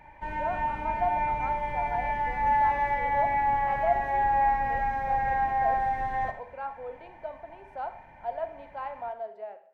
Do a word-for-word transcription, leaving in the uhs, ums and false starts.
Holding company सब अलग निकाय मानल जाए।